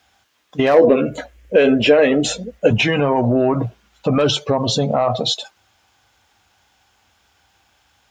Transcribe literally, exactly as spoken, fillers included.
The album earned James a Juno Award for Most Promising Artist.